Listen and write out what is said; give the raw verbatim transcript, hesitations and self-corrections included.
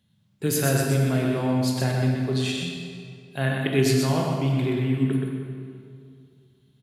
This has been my long standing position and it is not being reviewed.